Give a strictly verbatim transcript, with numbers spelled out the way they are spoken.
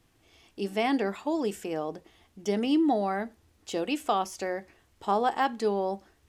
Evander Holyfield, Demi Moore, Jodie Foster, Paula Abdul,